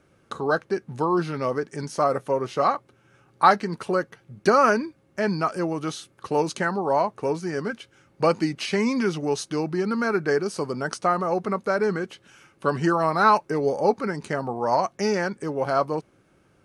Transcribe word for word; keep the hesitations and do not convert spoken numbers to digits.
corrected version of it inside of Photoshop. I can click done and not, it will just close Camera Raw, close the image, but the changes will still be in the metadata. So the next time I open up that image, from here on out, it will open in Camera Raw and it will have those